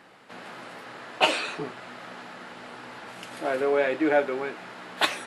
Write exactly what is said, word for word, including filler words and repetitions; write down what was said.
By the way, I do have the win